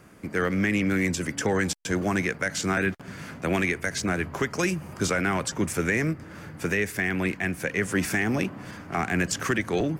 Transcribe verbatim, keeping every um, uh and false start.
There are many millions of Victorians who want to get vaccinated. They want to get vaccinated quickly because they know it's good for them, for their family and for every family. Uh, and it's critical